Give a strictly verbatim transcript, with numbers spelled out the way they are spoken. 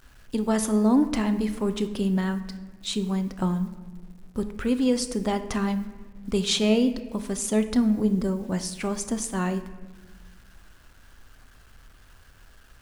It was a long time before you came out, she went on, but previous to that time, the shade of a certain window was thrust aside.